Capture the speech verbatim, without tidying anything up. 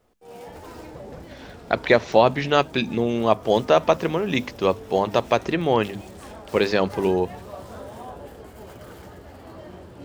É porque a Forbes não, não aponta patrimônio líquido, aponta patrimônio. Por exemplo...